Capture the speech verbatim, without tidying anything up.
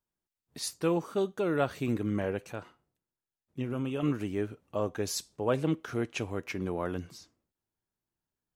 Is dócha go raching America, ní raibh mé an riamh agus bhailim cuairt a thabhairt ar New Orleans.